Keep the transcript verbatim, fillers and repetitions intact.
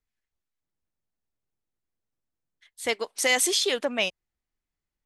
Você, go- você assistiu também?